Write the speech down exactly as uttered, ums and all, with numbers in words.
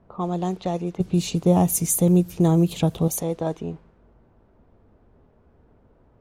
کاملا جدید پیچیده از سیستمی دینامیک را توسعه دادیم.